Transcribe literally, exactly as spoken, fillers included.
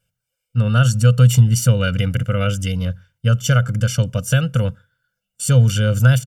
Но нас ждет очень веселое времяпрепровождение. Я вот вчера, когда шел по центру, все уже, знаешь,